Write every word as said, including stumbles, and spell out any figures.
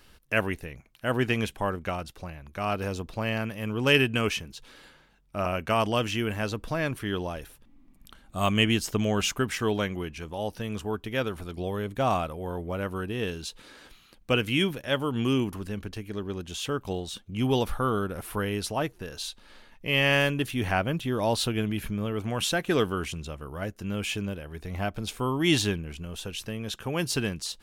everything. Everything is part of God's plan. God has a plan and related notions. Uh, God loves you and has a plan for your life. Uh, maybe it's the more scriptural language of all things work together for the glory of God, or whatever it is. But if you've ever moved within particular religious circles, you will have heard a phrase like this. And if you haven't, you're also going to be familiar with more secular versions of it, right? The notion that everything happens for a reason. There's no such thing as coincidence.